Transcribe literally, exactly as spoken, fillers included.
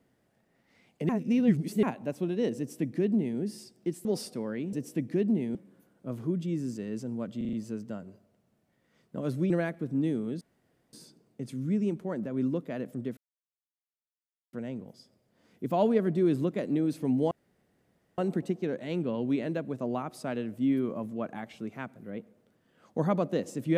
And yeah, that's what it is. It's the good news. It's the whole story. It's the good news of who Jesus is and what Jesus has done. Now, as we interact with news, it's really important that we look at it from different, different angles. If all we ever do is look at news from one, one particular angle, we end up with a lopsided view of what actually happened, right? Or how about this? If you